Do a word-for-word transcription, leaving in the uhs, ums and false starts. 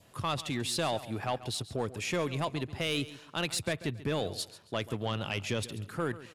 cost to yourself. You help to support the show, and you help me to pay unexpected bills like the one I just incurred.